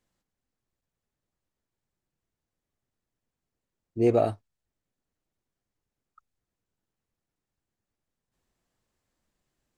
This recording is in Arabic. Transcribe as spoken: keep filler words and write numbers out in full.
ليه بقى؟